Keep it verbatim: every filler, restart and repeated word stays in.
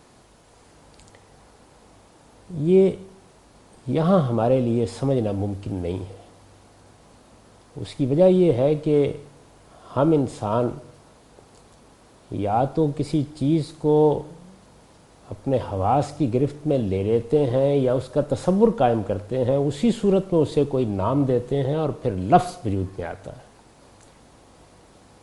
ये यहाँ हमारे लिए समझना मुमकिन नहीं है। उसकी वजह ये है कि हम इंसान या तो किसी चीज़ को अपने हवास की गिरफ्त में ले लेते हैं या उसका तसव्वुर कायम करते हैं, उसी सूरत में उसे कोई नाम देते हैं और फिर लफ्ज़ वजूद में आता है।